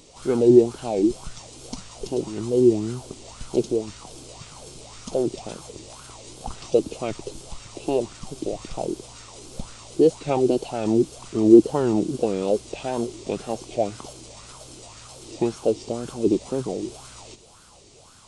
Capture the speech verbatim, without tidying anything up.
ยังไม่เลี้ยงไข่ไข่ยังไม่เลี้ยงให้เพียงต้นขาเป็นขาเพิ่มให้เกิดไข่ This time the time in return the time that has passed since the start of the program.